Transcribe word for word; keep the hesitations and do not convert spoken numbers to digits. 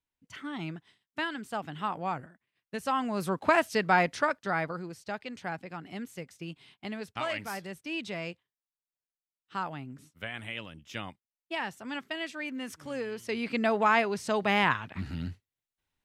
time found himself in hot water. The song was requested by a truck driver who was stuck in traffic on M sixty, and it was played by this D J. Hot Wings. Van Halen, Jump. Yes, I'm going to finish reading this clue so you can know why it was so bad. Mm-hmm.